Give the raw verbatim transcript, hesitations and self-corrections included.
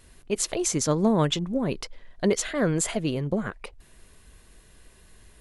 Its faces are large and white, and its hands heavy and black.